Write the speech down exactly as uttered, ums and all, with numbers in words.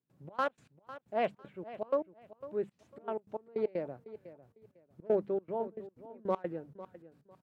Esta chupão, depois estraram para a banheira. Voltam os homens e malham.